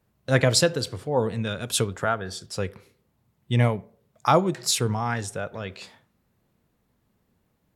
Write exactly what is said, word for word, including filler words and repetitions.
like I've said this before in the episode with Travis, it's like, you know, I would surmise that like